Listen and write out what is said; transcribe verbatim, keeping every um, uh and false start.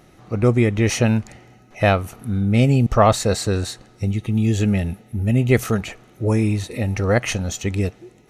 Adobe Audition have many processes, and you can use them in many different ways and directions to get